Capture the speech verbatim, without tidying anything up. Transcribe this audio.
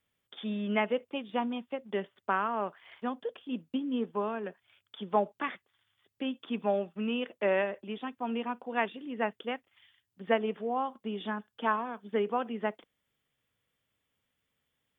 qui n'avaient peut-être jamais fait de sport. Ils ont tous les bénévoles qui vont participer, qui vont venir, euh, les gens qui vont venir encourager les athlètes. Vous allez voir des gens de cœur, vous allez voir des athlètes